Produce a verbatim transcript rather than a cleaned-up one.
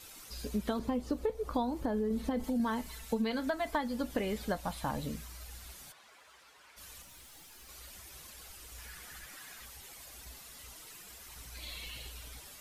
Então sai super em conta, às vezes sai por, mais, por menos da metade do preço da passagem.